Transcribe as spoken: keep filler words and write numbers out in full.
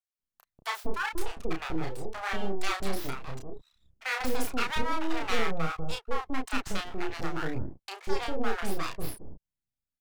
The fourteenth Amendment, the way Deirdre said, promises everyone in America equal protection under the law, including former slaves.